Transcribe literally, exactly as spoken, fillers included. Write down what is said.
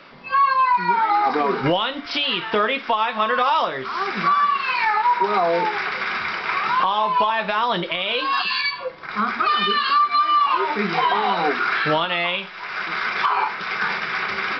One teeth, thirty-five hundred dollars. Well, I'll buy a vowel in A. Uh-huh, we've got one A for you. Oh. One A.